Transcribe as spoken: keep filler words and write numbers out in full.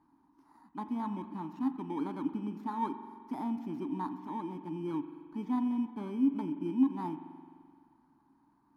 Và theo một khảo sát của Bộ Lao động Thương binh Xã hội, trẻ em sử dụng mạng xã hội ngày càng nhiều, thời gian lên tới bảy tiếng một ngày.